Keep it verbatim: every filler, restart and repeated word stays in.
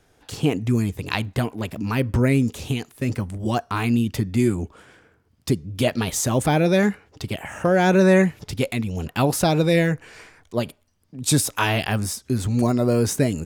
can't do anything. I don't like my brain can't think of what I need to do to get myself out of there, to get her out of there, to get anyone else out of there. Like just I, I was, it was one of those things.